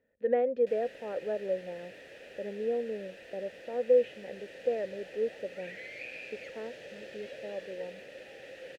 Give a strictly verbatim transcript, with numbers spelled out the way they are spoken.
The men did their part readily now, but Emil knew that if starvation and despair made brutes of them, his task might be a terrible one.